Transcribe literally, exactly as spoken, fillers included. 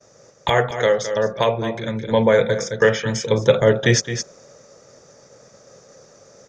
Art cars are public and mobile expressions of the artist.